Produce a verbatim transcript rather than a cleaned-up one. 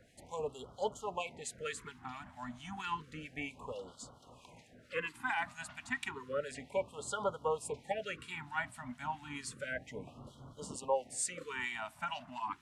part of the ultralight displacement mode, or U L D B craze. And in fact, this particular one is equipped with some of the boats that probably came right from Bill Lee's factory. This is an old Seaway uh, fiddle block